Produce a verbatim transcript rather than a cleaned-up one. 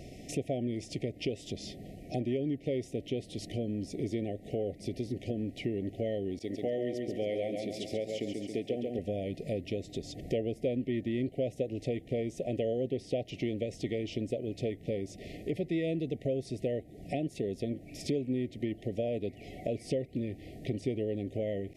the families to get justice. And the only place that justice comes is in our courts. It doesn't come through inquiries. Inquiries provide answers to questions. They don't provide uh, justice. There will then be the inquest that will take place, and there are other statutory investigations that will take place. If at the end of the process there are answers and still need to be provided, I'll certainly consider an inquiry.